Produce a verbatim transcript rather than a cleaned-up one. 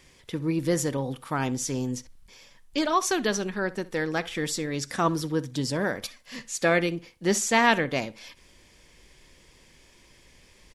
to revisit old crime scenes. It also doesn't hurt that their lecture series comes with dessert, starting this Saturday.